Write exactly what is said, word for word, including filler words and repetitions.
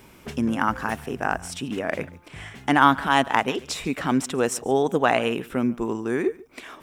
in the Archive Fever studio. An archive addict who comes to us all the way from Bulu,